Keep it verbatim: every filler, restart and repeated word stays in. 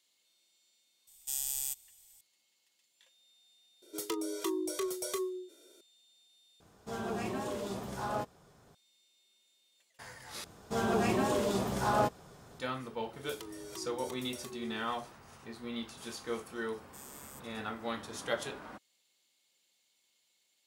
Down the bulk of it. So what we need to do now is we need to just go through, and I'm going to stretch it.